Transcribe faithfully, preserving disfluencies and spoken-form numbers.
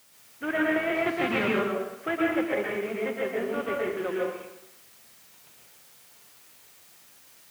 Durante este periodo fue vicepresidente segundo de su bloque.